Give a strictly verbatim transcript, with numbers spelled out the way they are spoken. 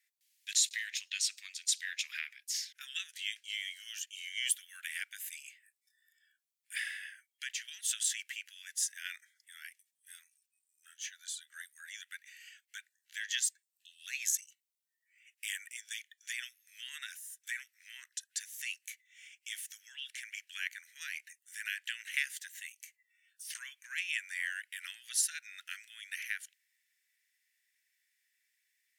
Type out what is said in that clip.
the spiritual disciplines and spiritual habits. I love you, you, use, you use the word apathy, but you also see people, it's, I don't, you know, I, I'm not sure this is a great word either, but, but they're just lazy, and they, they don't want to, they don't want to think. If the world can be black and white, then I don't have to think. Throw gray in there, and all of a sudden, I'm going to have